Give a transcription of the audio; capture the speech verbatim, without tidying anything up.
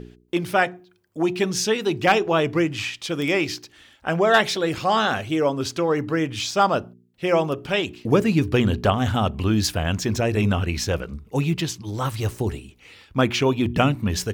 In fact, we can see the Gateway Bridge to the east, and we're actually higher here on the Story Bridge summit, here on the peak. Whether you've been a die-hard Blues fan since eighteen ninety-seven or you just love your footy, make sure you don't miss the